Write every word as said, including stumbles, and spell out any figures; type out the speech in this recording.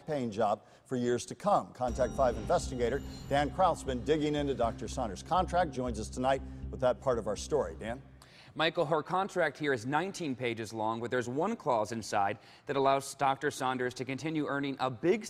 paying job for years to come. Contact five investigator Dan Krautsman digging into Doctor Saunders' contract joins us tonight with that part of our story. Dan? Michael, her contract here is nineteen pages long, but there's one clause inside that allows Doctor Saunders to continue earning a big